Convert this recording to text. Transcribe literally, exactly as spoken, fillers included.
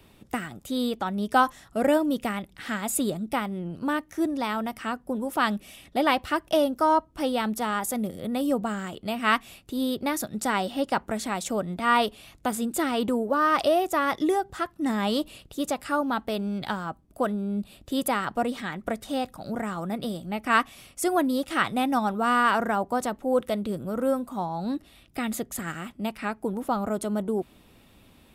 ต่างที่ตอนนี้ก็เริ่มมีการหาเสียงกันมากขึ้นแล้วนะคะคุณผู้ฟังหลายๆพรรคเองก็พยายามจะเสนอนโยบายนะคะที่น่าสนใจให้กับประชาชนได้ตัดสินใจดูว่าเอ๊ะจะเลือกพรรคไหนที่จะเข้ามาเป็นคนที่จะบริหารประเทศของเรานั่นเองนะคะซึ่งวันนี้ค่ะแน่นอนว่าเราก็จะพูดกันถึงเรื่องของการศึกษานะคะคุณผู้ฟังเราจะมาดู